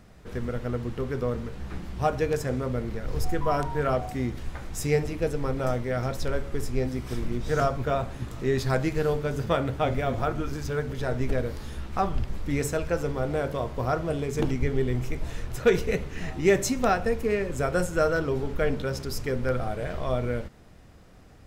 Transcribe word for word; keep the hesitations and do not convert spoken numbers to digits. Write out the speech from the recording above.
थे, मेरा ख्याल है भुट्टो के दौर में हर जगह सिनेमा बन गया। उसके बाद फिर आपकी सीएनजी का ज़माना आ गया, हर सड़क पे सीएनजी खुल गई। फिर आपका ये शादी घरों का ज़माना आ गया, अब हर दूसरी सड़क पे शादी घर है। अब पीएसएल का ज़माना है तो आपको हर महल्ले से लीगें मिलेंगी। तो ये ये अच्छी बात है कि ज़्यादा से ज़्यादा लोगों का इंटरेस्ट उसके अंदर आ रहा है। और